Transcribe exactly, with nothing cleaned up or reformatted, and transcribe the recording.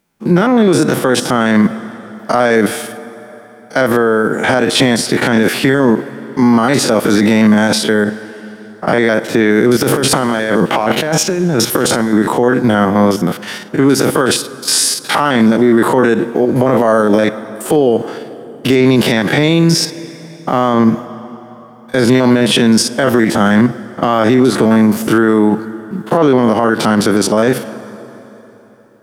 not only was it the first time I've ever had a chance to kind of hear myself as a game master, I got to, it was the first time I ever podcasted. It was the first time we recorded, no, it wasn't. The, it was the first time that we recorded one of our like full gaming campaigns. Um, as Neil mentions every time, uh, he was going through probably one of the harder times of his life.